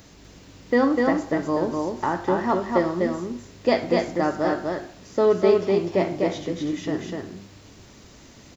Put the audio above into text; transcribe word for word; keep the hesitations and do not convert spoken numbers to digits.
Film festivals are to help films get discovered so they can get distribution.